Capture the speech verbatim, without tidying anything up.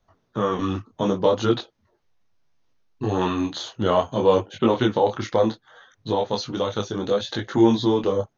ähm, on a budget. Und ja, aber ich bin auf jeden Fall auch gespannt, so auf was du gesagt hast, eben mit der Architektur und so, da